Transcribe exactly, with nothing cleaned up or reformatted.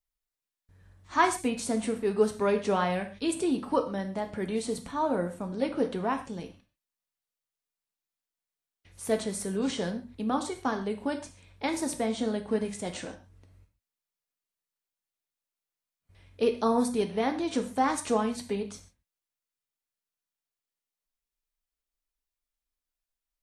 High-speed centrifugal spray dryer is the equipment that produces powder from liquid directly, such as solution, emulsified liquid, and suspension liquid, et cetera. It owns the advantage of fast drying speed,